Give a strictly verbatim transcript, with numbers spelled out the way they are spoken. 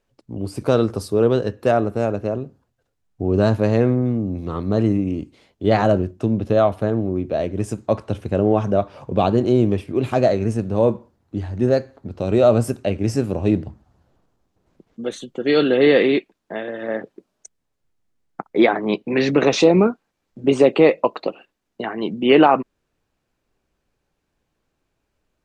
الموسيقى التصويرية بدأت تعلى تعلى تعلى، وده فاهم عمال ي- يعلى بالتون بتاعه فاهم، ويبقى اجريسيف اكتر في كلامه واحده. وبعدين ايه، مش بيقول حاجه اجريسيف، ده هو بيهددك بطريقه بس باجريسيف رهيبه. بس الطريقة اللي هي ايه، آه يعني مش بغشامة، بذكاء اكتر. يعني بيلعب